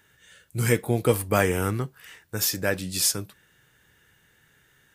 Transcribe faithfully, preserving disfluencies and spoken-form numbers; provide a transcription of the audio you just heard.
no recôncavo baiano, na cidade de Santo